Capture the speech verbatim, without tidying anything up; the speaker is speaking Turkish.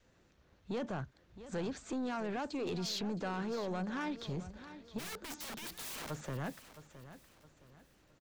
Ya da zayıf sinyal radyo erişimi dahi olan herkes yalnızca bir tuşa basarak